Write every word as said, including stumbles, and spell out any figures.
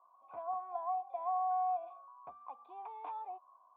Come like that, I give it all to you.